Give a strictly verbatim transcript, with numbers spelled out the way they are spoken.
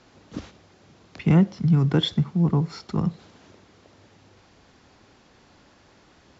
пять неудачных воровства